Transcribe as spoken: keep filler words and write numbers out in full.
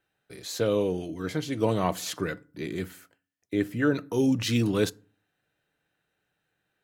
So we're essentially going off script. If if you're an O G list